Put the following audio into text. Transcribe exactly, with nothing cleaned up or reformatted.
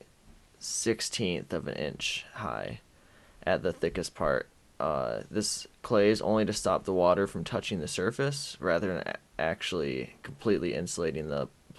sixteenth of an inch high at the thickest part. Uh, this clay is only to stop the water from touching the surface rather than actually completely insulating the